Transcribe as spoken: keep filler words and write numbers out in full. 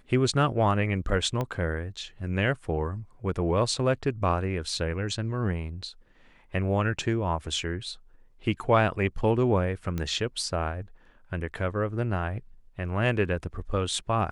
He was not wanting in personal courage, and therefore, with a well-selected body of sailors and marines, and one or two officers, he quietly pulled away from the ship's side under cover of the night and landed at the proposed spot.